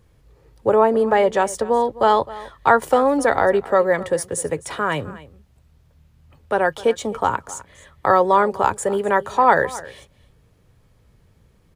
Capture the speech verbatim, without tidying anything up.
What do I mean by adjustable? Well, our phones are already programmed to a specific time, but our kitchen clocks, our alarm clocks, and even our cars